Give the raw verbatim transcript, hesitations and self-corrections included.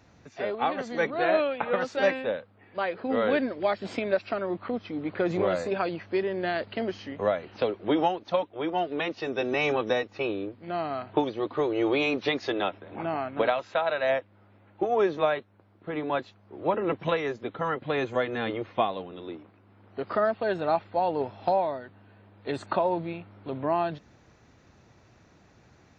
So hey, I respect real, that. You know I respect that. Like, who right. wouldn't watch a team that's trying to recruit you because you right. want to see how you fit in that chemistry? Right. So we won't talk. We won't mention the name of that team. Nah. Who's recruiting you? We ain't jinxing nothing. Nah. nah. But outside of that, who is like pretty much? What are the players, the current players right now you follow in the league? The current players that I follow hard is Kobe, LeBron.